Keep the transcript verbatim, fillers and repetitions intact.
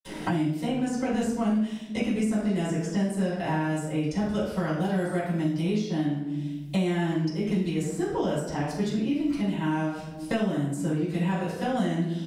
I am famous for this one. It could be something as extensive as a template for a letter of recommendation, and it can be as simple as text, but you even can have fill-in. So you can have it fill in